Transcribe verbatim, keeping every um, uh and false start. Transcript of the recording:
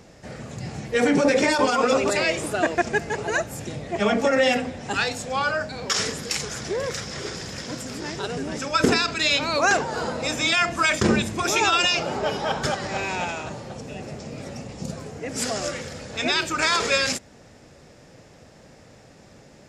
If we put the cap on really tight, so and we put it in ice water. Oh, I don't know. So what's happening oh. is the air pressure is pushing Whoa. on it. Wow. It's low. And that's what happens.